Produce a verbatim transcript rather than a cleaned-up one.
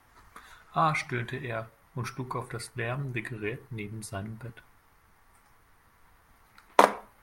„Ah“, stöhnte er und schlug auf das wärmende Gerät neben seinem Bett.